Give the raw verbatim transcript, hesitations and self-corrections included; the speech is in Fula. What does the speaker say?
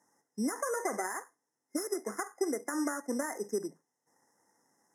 nafa nafa ba sai ko hakkunde Tambacounda e Kédougou